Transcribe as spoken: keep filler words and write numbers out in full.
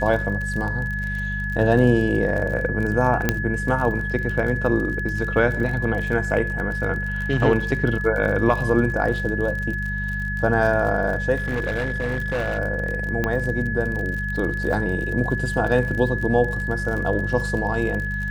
معيط لما تسمعها. اغاني بنسمعها بنسمعها وبنفتكر فاهم انت الذكريات اللي احنا كنا عايشينها ساعتها مثلا، او نفتكر اللحظه اللي انت عايشها دلوقتي. فانا شايف ان الاغاني فاهم انت مميزه جدا، ويعني ممكن تسمع اغاني تربطك بموقف مثلا او بشخص معين